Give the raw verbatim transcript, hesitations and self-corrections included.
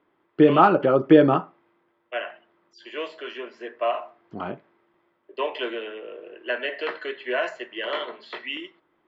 P M A, la période P M A. Voilà, chose que je ne faisais pas. Ouais. Donc le, la méthode que tu as, c'est bien, on suit